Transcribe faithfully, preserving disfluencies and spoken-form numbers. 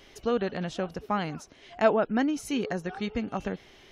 exploded in a show of defiance at what many see as the creeping author.